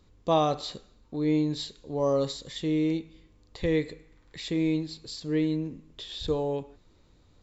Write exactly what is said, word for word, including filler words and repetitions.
But Wentworth she takes scenes serene so